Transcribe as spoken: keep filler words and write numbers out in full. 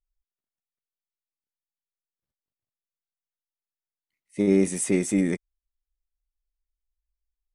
Sí, sí, sí, sí.